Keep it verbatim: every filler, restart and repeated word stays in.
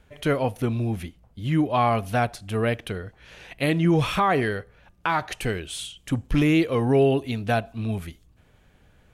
director of the movie. You are that director, and you hire actors to play a role in that movie.